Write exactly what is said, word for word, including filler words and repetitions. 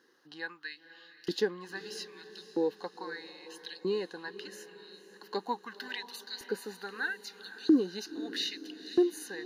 легендой. Причем независимо от того, в какой стране это написано, в какой культуре эта сказка создана, тем не менее есть общие тенденции,